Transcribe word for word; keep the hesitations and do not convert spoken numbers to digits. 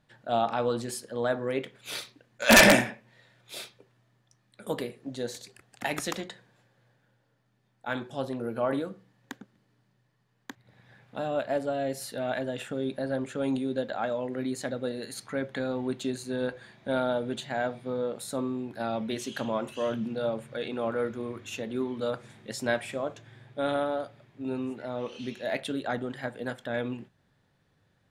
uh, I will just elaborate. Okay, just exit it. I'm pausing Regardio. Uh, as I uh, as I show you, as I'm showing you that I already set up a script uh, which is uh, uh, which have uh, some uh, basic commands for the, in order to schedule the a snapshot. Uh, uh, actually, I don't have enough time